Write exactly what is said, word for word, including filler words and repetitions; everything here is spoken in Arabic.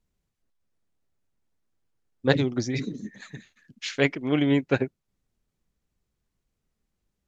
ماني والجزئين. مش فاكر، بيقول لي مين طيب؟